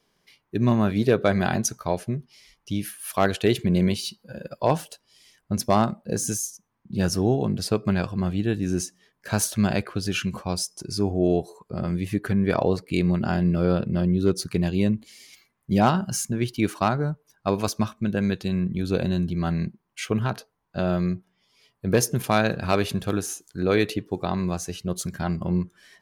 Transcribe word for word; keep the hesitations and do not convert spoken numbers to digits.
immer mal wieder bei mir einzukaufen? Die Frage stelle ich mir nämlich äh, oft. Und zwar ist es ja so, und das hört man ja auch immer wieder, dieses Customer Acquisition Cost so hoch. Äh, wie viel können wir ausgeben, um einen neue, neuen User zu generieren? Ja, ist eine wichtige Frage. Aber was macht man denn mit den UserInnen, die man schon hat? Ähm, Im besten Fall habe ich ein tolles Loyalty-Programm, was ich nutzen kann, um